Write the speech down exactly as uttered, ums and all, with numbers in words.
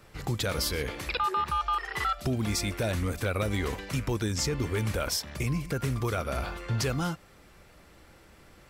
Escucharse. Publicita en nuestra radio y potencia tus ventas en esta temporada. Llama